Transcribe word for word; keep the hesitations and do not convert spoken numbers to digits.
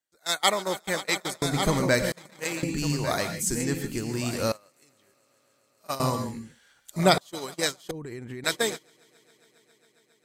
I don't know if Cam Akers going to be coming back. Maybe like significantly. Uh, um, I'm not sure. He has a shoulder injury, and I think